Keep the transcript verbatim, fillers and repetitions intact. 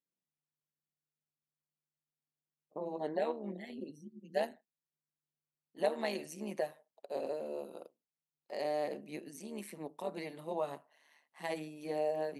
هو لو ما يؤذيني ده لو ما يؤذيني ده آآ آآ بيؤذيني في مقابل إن هو هي